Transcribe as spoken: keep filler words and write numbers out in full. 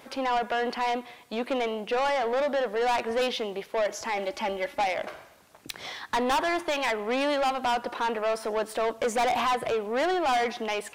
fifteen hour burn time, you can enjoy a little bit of relaxation before it's time to tend your fire. Another thing I really love about the Ponderosa wood stove is that it has a really large, nice